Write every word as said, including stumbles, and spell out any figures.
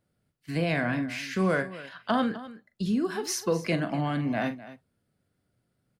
there, I'm sure. Um, you have spoken on uh,